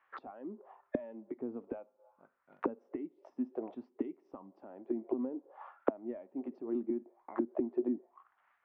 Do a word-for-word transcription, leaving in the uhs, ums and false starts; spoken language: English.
time, and because of that, that stage system just takes some time to implement. Um, yeah, I think it's a really good good thing to do.